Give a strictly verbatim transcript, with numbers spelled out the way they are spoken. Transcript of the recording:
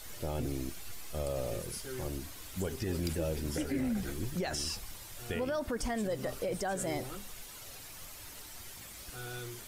done uh, on what Disney does and does not do. Yes. They, well, they'll pretend that it doesn't. Um,